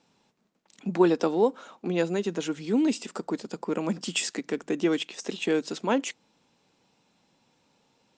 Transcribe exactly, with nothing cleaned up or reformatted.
Более того, у меня, знаете, даже в юности, в какой-то такой романтической, когда девочки встречаются с мальчиками